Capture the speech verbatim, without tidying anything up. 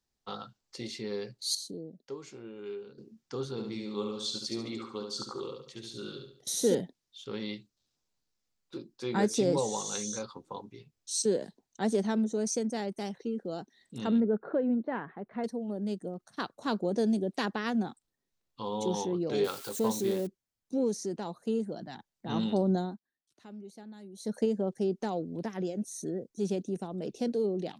啊，这些是都是都是离俄罗斯只有一河之隔，就是是，所以这这个经贸往来应该很方便。是，而且他们说现在在黑河，嗯、他们那个客运站还开通了那个跨跨国的那个大巴呢，哦，就是有、啊、说是不是到黑河的，然后呢。嗯他们就相当于是黑河可以到五大连池这些地方，每天都有两